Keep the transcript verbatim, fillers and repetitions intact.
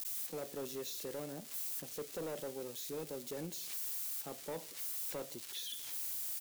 La progesterona afecta la regulació dels gens apoptòtics.